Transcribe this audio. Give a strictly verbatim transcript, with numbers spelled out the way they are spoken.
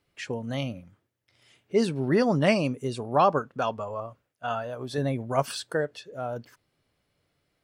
actual name. His real name is Robert Balboa. Uh, it was in a rough script uh,